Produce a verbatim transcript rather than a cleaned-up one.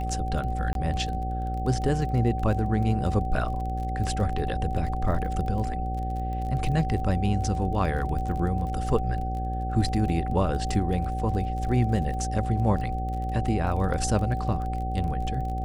of Dunfern Mansion was designated by the ringing of a bell constructed at the back part of the building, and connected by means of a wire with the room of the footman, whose duty it was to ring fully three minutes every morning at the hour of seven o'clock in winter